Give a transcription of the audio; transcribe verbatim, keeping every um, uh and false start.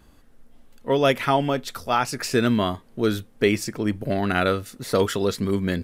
Or like how much classic cinema was basically born out of socialist movement.